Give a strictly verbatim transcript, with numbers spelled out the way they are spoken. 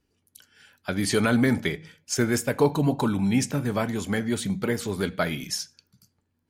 Adicionalmente, se destacó como columnista de varios medios impresos del país.